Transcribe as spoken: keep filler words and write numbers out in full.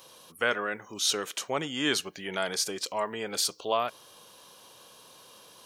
veteran who served twenty years with the United States Army in the supply